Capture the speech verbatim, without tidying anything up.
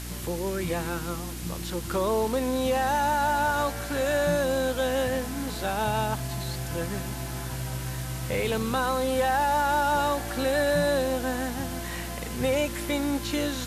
voor jou, want zo komen jouw kleuren zachtjes terug. Helemaal jouw kleuren en ik vind je